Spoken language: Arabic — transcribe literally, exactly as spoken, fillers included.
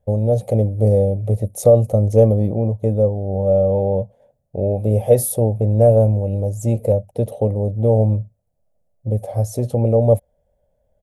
والناس كانت ب- بتتسلطن زي ما بيقولوا كده و... و... وبيحسوا بالنغم والمزيكا بتدخل ودنهم، بتحسسهم ان هم